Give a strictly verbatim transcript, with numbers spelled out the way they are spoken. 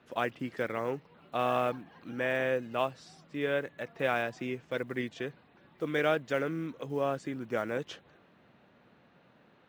आई ठीक कर रहा हूँ। मैं लास्ट ईयर इत्थे आया सी फरवरी च, तो मेरा जन्म हुआ सी लुधियाना च।